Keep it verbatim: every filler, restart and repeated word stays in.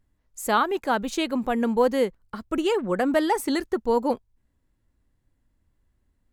சாமிக்கு அபிஷேகம் பண்ணும் போது அப்படியே உடம்பெல்லாம் சிலிர்த்து போகும்.